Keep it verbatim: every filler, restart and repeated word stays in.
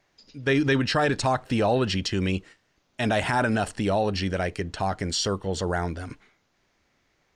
they, they would try to talk theology to me, and I had enough theology that I could talk in circles around them.